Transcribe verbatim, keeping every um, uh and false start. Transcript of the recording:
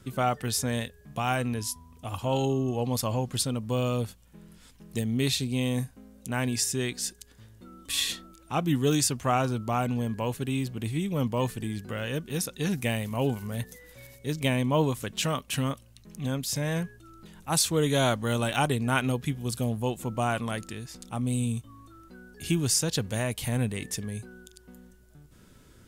fifty-five percent. Biden is a whole, almost a whole percent above. Then Michigan, ninety-six. Psh, I'll be really surprised if Biden win both of these. But if he win both of these, bro, it, it's, it's game over, man. It's game over for Trump, Trump. You know what I'm saying? I swear to God, bro, like, I did not know people was going to vote for Biden like this. I mean, he was such a bad candidate to me.